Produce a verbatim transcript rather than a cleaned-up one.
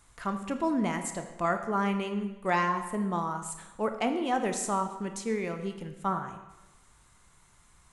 Comfortable nest of bark lining, grass, and moss, or any other soft material he can find.